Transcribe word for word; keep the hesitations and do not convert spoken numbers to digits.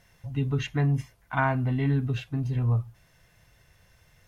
the Bushmans and the Little Bushmans River.